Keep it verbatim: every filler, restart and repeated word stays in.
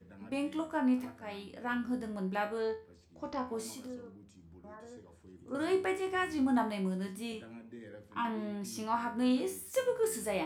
बेंक्लकारनि थाखाय रां होदोंमोनब्लाबो खथाखौ सिदोब आरो ओरैबायदि गाज्रि मोनामनाय मोनो दि आं सिङाव हाबनो एसेबो गोसो जाया